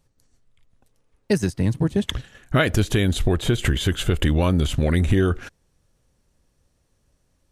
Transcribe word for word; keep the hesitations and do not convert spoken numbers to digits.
Is this day in sports history? All right, this day in sports history, six fifty-one this morning here.